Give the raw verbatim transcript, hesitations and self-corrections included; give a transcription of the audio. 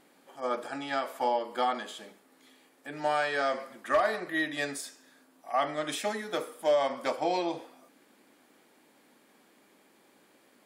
uh, dhania for garnishing. In my uh, dry ingredients, I'm going to show you the, uh, the whole